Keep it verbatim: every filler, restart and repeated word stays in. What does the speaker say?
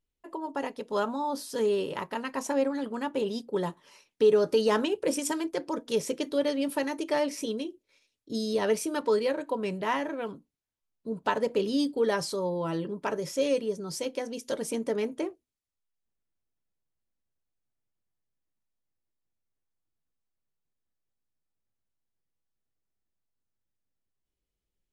como para que podamos eh, acá en la casa ver una- alguna película, pero te llamé precisamente porque sé que tú eres bien fanática del cine y a ver si me podría recomendar um, un par de películas o algún par de series, no sé, ¿qué has visto recientemente?